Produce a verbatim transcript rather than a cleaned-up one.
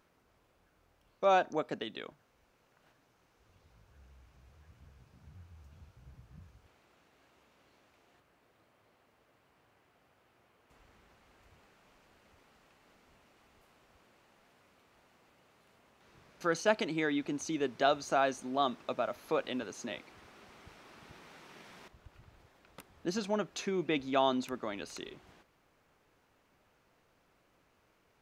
But what could they do? For a second here, you can see the dove-sized lump about a foot into the snake. This is one of two big yawns we're going to see.